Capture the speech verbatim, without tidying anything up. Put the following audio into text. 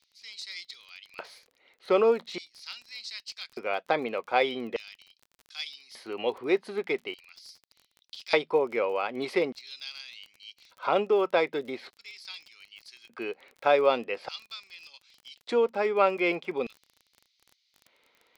せんしゃ以上あります。そのうちさんぜんしゃ近くが民の会員であり、会員数も増え続けています。機械工業はにせんじゅうななねんに半導体とディスプレイ産業に続く台湾でさんばんめのいっちょう台湾元規模の